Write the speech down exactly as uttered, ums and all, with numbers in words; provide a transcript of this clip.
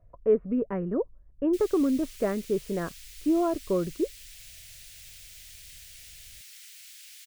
SBI లో ఇంతకు ముందు స్కాన్ చేసిన క్యూఆర్ కోడుకి